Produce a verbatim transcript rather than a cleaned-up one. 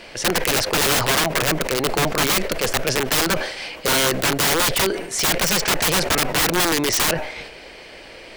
Presenta que la Escuela de Jorón, por ejemplo, que viene con un proyecto que está presentando, eh, donde han hecho ciertas estrategias para poder minimizar